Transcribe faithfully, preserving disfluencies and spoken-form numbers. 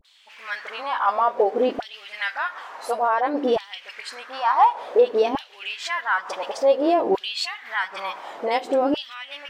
मुख्यमंत्री ने अम्मा पोखरी परियोजना का शुभारंभ किया है। तो किसने किया है? ये किया है उड़ीसा राज्य ने। किसने किया? उड़ीसा राज्य ने। नेक्स्ट होगी हाल ही में